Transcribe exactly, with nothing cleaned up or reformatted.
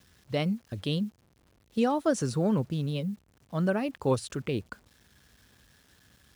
Then, again, he offers his own opinion on the right course to take.